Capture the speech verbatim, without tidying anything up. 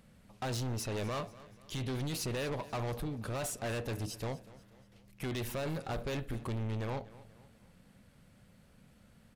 Hajime Isayama, qui est devenu célèbre avant tout grâce à l'Attaque des Titans, que les fans appellent plus communément